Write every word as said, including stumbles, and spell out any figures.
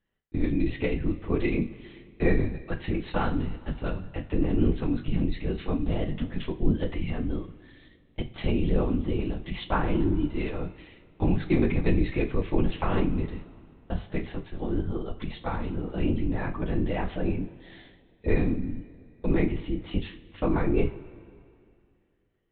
øh, nysgerrighed på det, ikke? Øh, og tilsvarende, altså at den anden så måske har nysgerrighed for, hvad er det, du kan få ud af det her med at tale om det, eller blive spejlet i det, og, og måske man kan være nysgerrig på at få en erfaring med det, og stille sig til rådighed og blive spejlet, og egentlig mærke, hvordan det er for en. Øh, og man kan sige tit for mange